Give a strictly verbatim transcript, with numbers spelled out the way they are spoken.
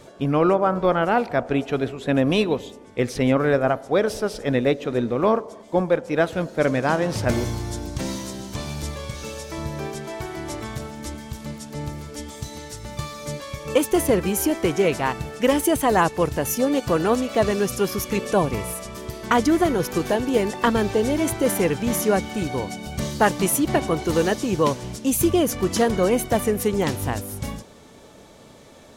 y no lo abandonará al capricho de sus enemigos. El Señor le dará fuerzas en el lecho del dolor, convertirá su enfermedad en salud. Este servicio te llega gracias a la aportación económica de nuestros suscriptores. Ayúdanos tú también a mantener este servicio activo. Participa con tu donativo y sigue escuchando estas enseñanzas.